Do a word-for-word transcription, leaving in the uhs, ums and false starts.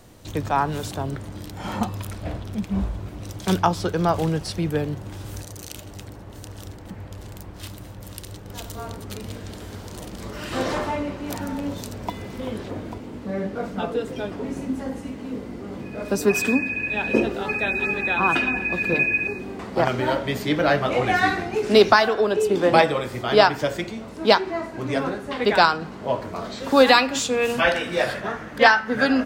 vegan ist dann. Mhm. Und auch so immer ohne Zwiebeln. Was willst du? Ja, ich hätte auch gerne einen veganen. Ah, okay. Ja. Mit Zwiebeln einmal ohne Zwiebeln? Nee, beide ohne Zwiebeln. Beide ohne Zwiebeln. Einmal ja. Mit Tzatziki? Ja. Und die andere? Vegan. Oh, cool, danke schön. Beide hier, ne? Ja, wir würden...